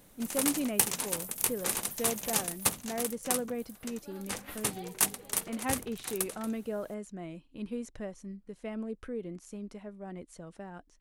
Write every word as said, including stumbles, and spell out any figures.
In seventeen eighty-four, Philip, third Baron, married the celebrated beauty Miss Prosy, and had issue Armigell Esme, in whose person the family prudence seemed to have run itself out.